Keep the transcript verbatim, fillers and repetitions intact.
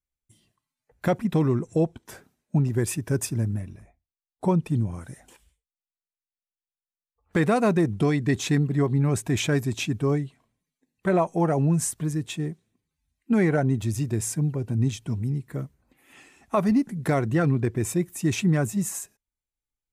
Capitolul opt. Universitățile mele. Continuare. Pe data de doi decembrie o mie nouă sute șaizeci și doi, pe la ora unsprezece, nu era nici zi de sâmbătă, nici duminică, a venit gardianul de pe secție și mi-a zis: